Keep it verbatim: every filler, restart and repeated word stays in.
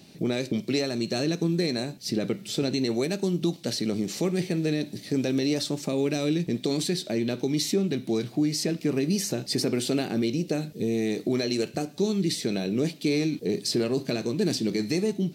Una vez cumplida la mitad de la condena, si la persona tiene buena conducta, si los informes de gendarmería son favorables, entonces hay una comisión del Poder Judicial que revisa si esa persona amerita eh, una libertad condicional. No es que él eh, se le reduzca la condena, sino que debe cumplir